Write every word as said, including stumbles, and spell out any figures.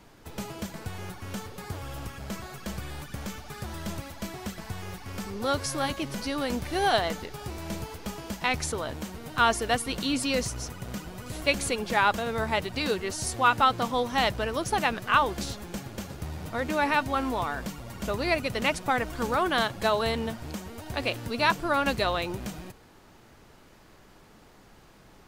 Looks like it's doing good. Excellent. Uh, so that's the easiest fixing job I've ever had to do. Just swap out the whole head, but it looks like I'm out. Or do I have one more? So we gotta get the next part of Corona going. Okay, we got Corona going.